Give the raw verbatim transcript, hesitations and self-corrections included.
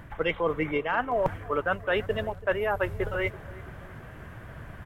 precordillerano, por lo tanto ahí tenemos tareas, reitero, de